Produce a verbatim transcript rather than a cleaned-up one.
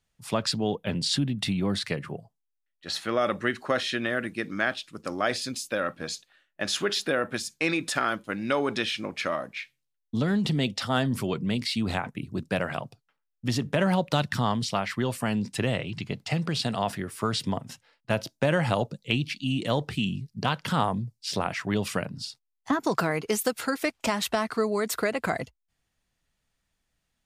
flexible, and suited to your schedule. Just fill out a brief questionnaire to get matched with a licensed therapist and switch therapists anytime for no additional charge. Learn to make time for what makes you happy with BetterHelp. Visit betterhelp.com slash realfriends today to get ten percent off your first month. That's BetterHelp, H-E-L-P dot com slash realfriends. Apple Card is the perfect cashback rewards credit card.